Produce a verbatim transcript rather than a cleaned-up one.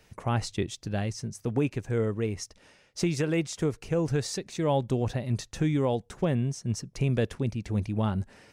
Christchurch today since the week of her arrest. She's alleged to have killed her six-year-old daughter and two-year-old twins in September twenty twenty-one.